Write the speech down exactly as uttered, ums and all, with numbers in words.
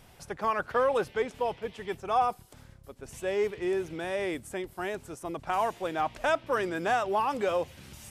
To Connor Curlis, baseball pitcher gets it off, but the save is made. Saint Francis on the power play now, peppering the net. Longo